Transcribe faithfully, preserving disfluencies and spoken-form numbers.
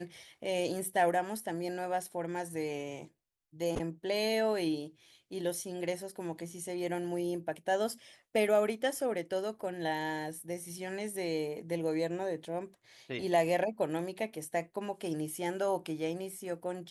eh, instauramos también nuevas formas de, de empleo y, y los ingresos como que sí se vieron muy impactados, pero ahorita sobre todo con las decisiones de, del gobierno de Trump y Sí, la guerra económica que está como que iniciando o que ya inició con